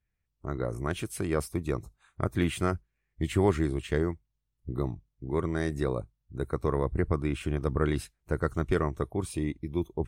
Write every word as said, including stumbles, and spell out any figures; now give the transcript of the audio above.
Ага, значится, я студент. Отлично. И чего же изучаю? Гм, горное дело, до которого преподы еще не добрались, так как на первом-то курсе идут